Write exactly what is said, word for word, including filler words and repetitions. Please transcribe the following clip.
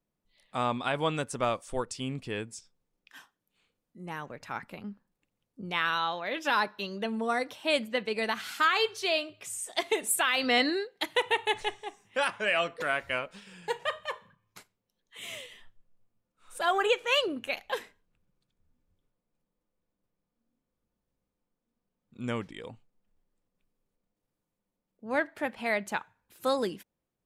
Um, I have one that's about fourteen kids. Now we're talking. Now we're talking. The more kids, the bigger the hijinks, Simon. They all crack up. So what do you think? No deal. We're prepared to fully